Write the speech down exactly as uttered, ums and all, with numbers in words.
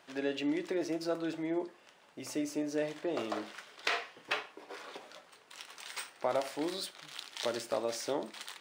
Ele é de mil e trezentos a dois mil e seiscentos R P M. Parafusos para instalação.